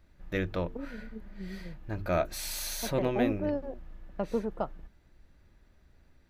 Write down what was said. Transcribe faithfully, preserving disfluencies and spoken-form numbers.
てるとなんかその面楽譜か。